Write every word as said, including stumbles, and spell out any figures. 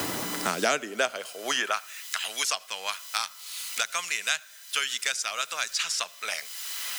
啊，有一年咧係好熱啦，九十度啊！啊，嗱，今年咧最熱嘅時候咧都係七十零